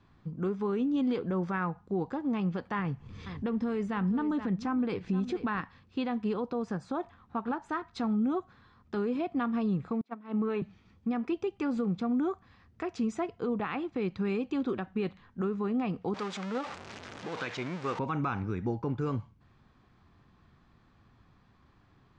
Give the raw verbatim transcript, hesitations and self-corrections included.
đối với nhiên liệu đầu vào của các ngành vận tải, đồng thời giảm năm mươi phần trăm lệ phí trước bạ khi đăng ký ô tô sản xuất hoặc lắp ráp trong nước tới hết năm hai nghìn không trăm hai mươi, nhằm kích thích tiêu dùng trong nước, các chính sách ưu đãi về thuế tiêu thụ đặc biệt đối với ngành ô tô trong nước. Bộ Tài chính vừa có văn bản gửi Bộ Công Thương